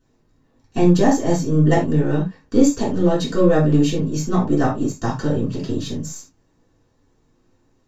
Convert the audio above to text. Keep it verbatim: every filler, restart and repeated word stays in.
And just as in Black Mirror, this technological revolution is not without its darker implications.